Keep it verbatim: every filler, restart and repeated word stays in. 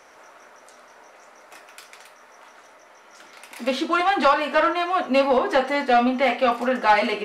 বেশি পরিমাণ জল এই কারণে নেব যাতে চাউমিনটা একে অপরের গায়ে লেগে